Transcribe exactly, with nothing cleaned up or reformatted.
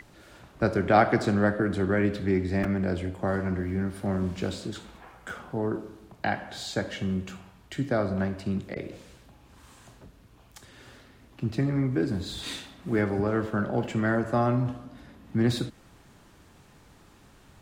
that their dockets and records are ready to be examined as required under Uniform Justice Court Act Section two thousand nineteen A. Continuing business, we have a letter for an ultramarathon municipal